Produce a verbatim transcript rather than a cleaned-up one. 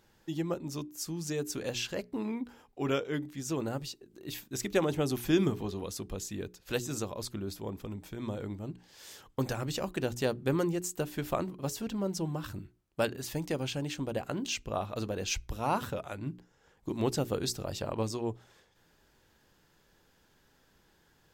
jemanden so zu sehr zu erschrecken oder irgendwie so. Und dann habe ich, ich, es gibt ja manchmal so Filme, wo sowas so passiert. Vielleicht ist es auch ausgelöst worden von einem Film mal irgendwann. Und da habe ich auch gedacht, ja, wenn man jetzt dafür verantwortlich, was würde man so machen? Weil es fängt ja wahrscheinlich schon bei der Ansprache, also bei der Sprache an. Gut, Mozart war Österreicher, aber so